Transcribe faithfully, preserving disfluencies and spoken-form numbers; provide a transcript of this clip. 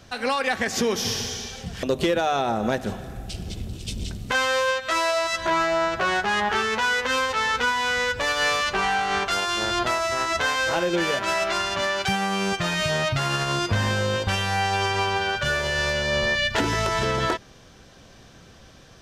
Gloria a Jesús. Cuando quiera, maestro. Aleluya.